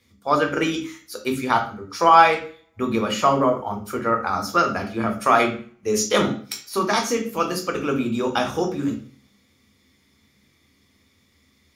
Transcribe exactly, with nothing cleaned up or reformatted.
repository. So if you happen to try, do give a shout out on Twitter as well that you have tried this demo. So that's it for this particular video. I hope you